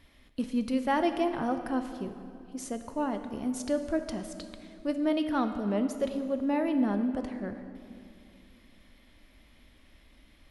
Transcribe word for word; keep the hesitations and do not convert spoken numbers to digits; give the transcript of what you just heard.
"If you do that again, I'll cuff you," he said quietly, and still protested, with many compliments, that he would marry none but her.